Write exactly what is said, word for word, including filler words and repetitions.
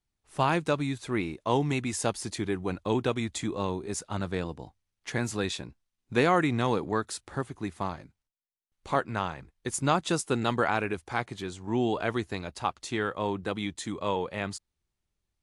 five W three O may be substituted when O W two O is unavailable. Translation: they already know it works perfectly fine. Part nine. It's not just the number additive packages rule everything a top-tier O W two O A M S